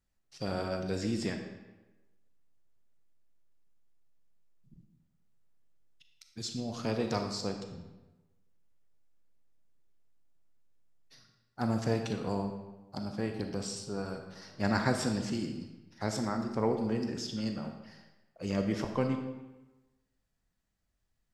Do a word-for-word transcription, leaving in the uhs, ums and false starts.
فلذيذ يعني. اسمه خارج على السيطرة. انا فاكر اه انا فاكر بس آه، يعني انا حاسس ان في حاسس ان عندي ترابط ما بين الاسمين، او يعني بيفكرني.